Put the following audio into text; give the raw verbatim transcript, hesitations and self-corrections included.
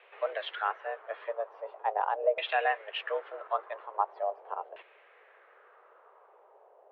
Bundesstraße befindet sich eine Anlegestelle mit Stufen und Informationstafel.